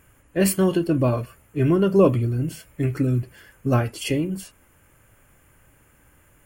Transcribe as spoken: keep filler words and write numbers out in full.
As noted above, immunoglobulins include light chains.